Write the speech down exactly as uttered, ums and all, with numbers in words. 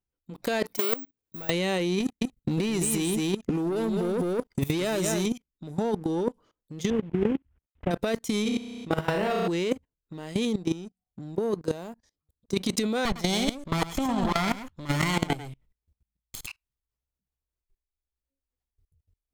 mkate, mayai, ndizi, luombo, viazi, mhogo, njugu, chapati, maharagwe, mahindi, mboga, tikiti maji, machungwa, maembe.